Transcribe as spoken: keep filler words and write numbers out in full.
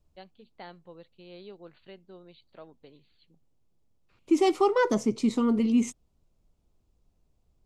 E anche il tempo, perché io col freddo mi ci trovo benissimo. Ti sei informata se ci sono degli